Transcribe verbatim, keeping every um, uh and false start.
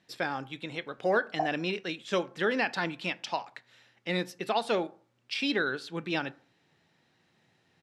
is found, you can hit report, and then immediately, so during that time you can't talk. And it's it's also, cheaters would be on a